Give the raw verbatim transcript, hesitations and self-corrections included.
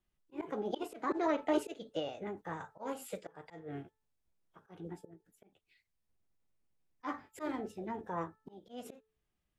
なんか右ですバンドがいっぱいすぎて、なんかオアシスとか多分わかります。なんかあ、そうなんですよ。なんか、ね、ゲイセッ